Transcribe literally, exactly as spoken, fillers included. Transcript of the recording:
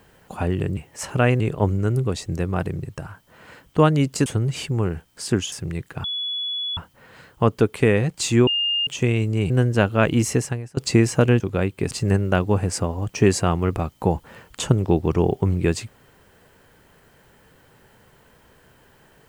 관련이 살아있니 없는 것인데 말입니다. 또한 이 짓은 힘을 쓸 수 있습니까? 어떻게 지옥 죄인이 있는 자가 이 세상에서 제사를 주가 있게 지낸다고 해서 죄사함을 받고 천국으로 옮겨지